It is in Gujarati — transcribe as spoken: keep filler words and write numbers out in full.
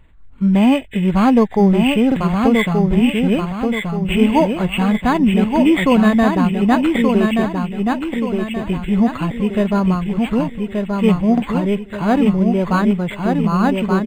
મેં એવા લોકો વિશે વાતો સાંભળી છે જેઓ અજાણતા નકલી સોનાના દાગીના સોનાના દાગીના ખરીદે છે. તેથી હું ખાતરી કરવા માંગુ છું કે હું ખરેખર મૂલ્યવાન વસ્તુમાં જ